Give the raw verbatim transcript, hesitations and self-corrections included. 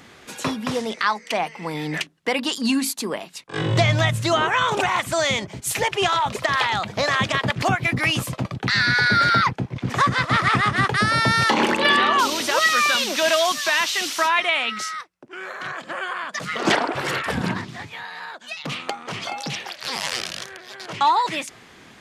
T V in the Outback, Wayne. Better get used to it. Then let's do our own wrestling, Slippy Hog style. And I got the porker grease. Ah! So who's up for some good old-fashioned fried eggs? All this